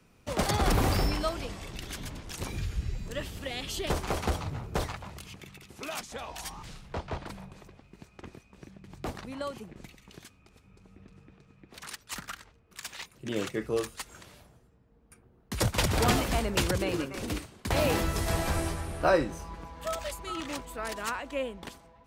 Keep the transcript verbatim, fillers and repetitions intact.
Reloading. Refreshing. Flash out. Reloading. Can you anchor, Clove? One enemy remaining. Hey. Nice. Promise me you won't try that again.